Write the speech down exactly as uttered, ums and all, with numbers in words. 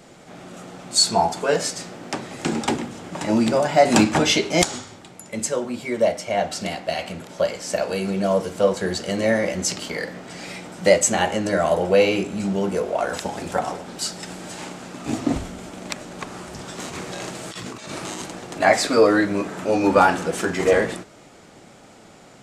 Small twist. And we go ahead and we push it in until we hear that tab snap back into place. That way we know the filter's in there and secure. If that's not in there all the way, you will get water flowing problems. Next we'll, we'll move on to the Frigidaire.